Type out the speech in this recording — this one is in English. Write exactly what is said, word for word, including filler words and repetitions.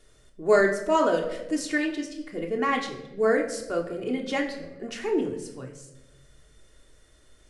Words followed, the strangest he could have imagined, words spoken in a gentle and tremulous voice.